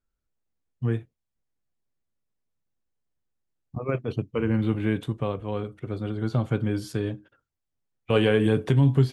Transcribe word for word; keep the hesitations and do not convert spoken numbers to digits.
Oui. Ah ouais, t'achètes pas les mêmes objets et tout par rapport aux personnages que ça, en fait, mais c'est. Genre, il y a, il y a tellement de